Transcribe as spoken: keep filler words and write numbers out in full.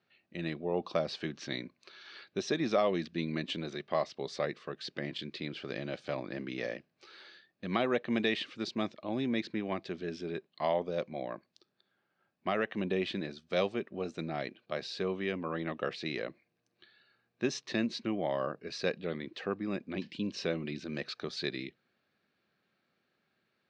in a world-class food scene. The city is always being mentioned as a possible site for expansion teams for the N F L and N B A. And my recommendation for this month only makes me want to visit it all that more. My recommendation is Velvet Was the Night by Silvia Moreno Garcia. This tense noir is set during the turbulent nineteen seventies in Mexico City,